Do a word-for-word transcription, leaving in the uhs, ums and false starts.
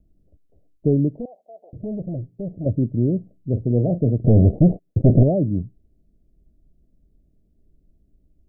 Το υλικό αυτό στους μαθητρίες για σπουδαιβάστες εκπαίδευσης που προάγει